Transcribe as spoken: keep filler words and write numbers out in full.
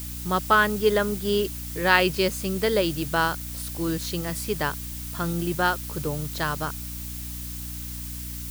ꯃꯄꯥꯟꯒꯤ ꯂꯝꯒꯤ ꯔꯥꯏꯖ꯭ꯌꯁꯤꯡꯗ ꯂꯩꯔꯤꯕ ꯁ꯭ꯀꯨꯜꯁꯤꯡ ꯑꯁꯤꯗ ꯐꯪꯂꯤꯕ ꯈꯨꯗꯣꯡꯆꯥꯕ꯫